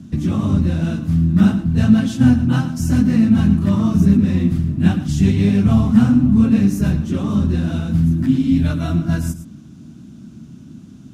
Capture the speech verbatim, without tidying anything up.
جادت مهد مشهد مقصد من کاظمه، نقشه راهم گل سجادت میروم از